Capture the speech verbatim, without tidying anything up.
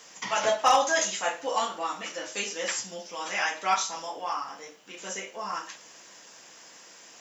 But the powder, if I put on, wow, make the face very smooth lor. Then I brush some more, wow, the people say, wow,